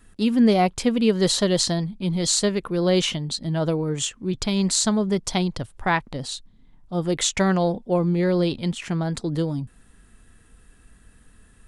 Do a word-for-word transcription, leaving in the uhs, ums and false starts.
Even the activity of the citizen in his civic relations, in other words, retains some of the taint of practice, of external or merely instrumental doing.